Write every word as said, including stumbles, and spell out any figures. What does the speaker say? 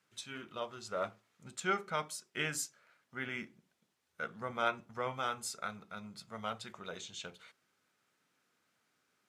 two lovers there. The Two of Cups is really uh, roman romance and, and romantic relationships.